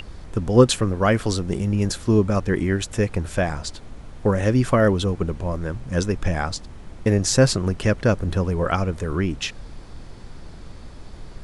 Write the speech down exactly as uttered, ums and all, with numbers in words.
The bullets from the rifles of the Indians flew about their ears thick and fast, for a heavy fire was opened upon them as they passed, and incessantly kept up until they were out of their reach.